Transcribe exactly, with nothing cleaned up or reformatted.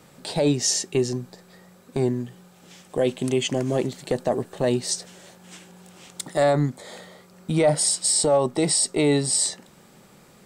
case isn't in great condition. I might need to get that replaced. Um, yes, so this is